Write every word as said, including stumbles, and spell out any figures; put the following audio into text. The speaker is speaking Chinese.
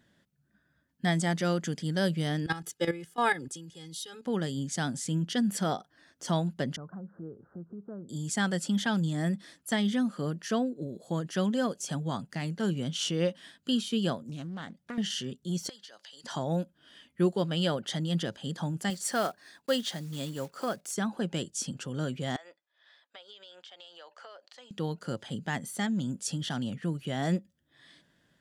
南加州主题乐园 Knott's Berry Farm 今天宣布了一项新政策，从本周开始，十七岁以下的青少年在任何周五或周六前往该乐园时，必须有年满二十一岁者陪同。如果没有成年者陪同在侧，未成年游客将会被请出乐园。每一名成年游客最多可陪伴三名青少年入园。